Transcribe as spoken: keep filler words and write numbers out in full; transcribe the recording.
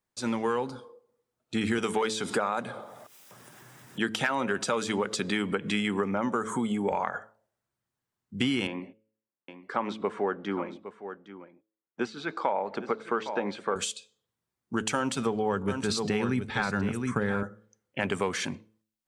in the world? Do you hear the voice of God? Your calendar tells you what to do, but do you remember who you are? Being comes before doing. Before doing. This is a call to put first things first. Return to the Lord with this daily pattern of prayer and devotion.